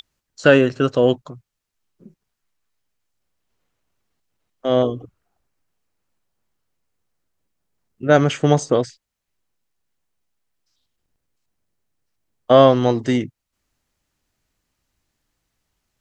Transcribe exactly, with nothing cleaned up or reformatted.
سيل كده توقع. اه. لا مش في مصر اصلا. اه المالديف.